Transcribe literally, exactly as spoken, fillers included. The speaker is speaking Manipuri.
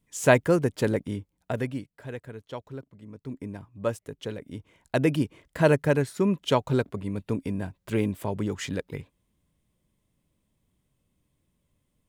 ꯁꯥꯏꯀꯜꯗ ꯆꯠꯂꯛꯏ ꯑꯗꯒꯤ ꯈꯔ ꯈꯔ ꯆꯥꯎꯈꯠꯂꯛꯄꯒꯤ ꯃꯇꯨꯡ ꯏꯟꯅ ꯕꯁꯇ ꯆꯠꯂꯛꯏ ꯑꯗꯒꯤ ꯈꯔ ꯈꯔ ꯁꯨꯝ ꯆꯥꯎꯈꯠꯂꯛꯄꯒꯤ ꯃꯇꯨꯡ ꯏꯟꯅ ꯇ꯭ꯔꯦꯟ ꯐꯥꯎꯕ ꯌꯧꯁꯤꯜꯂꯛꯂꯦ꯫